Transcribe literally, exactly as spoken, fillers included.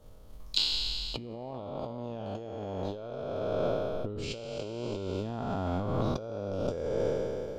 Durant la Première Guerre mondiale, le château devient un hôtel.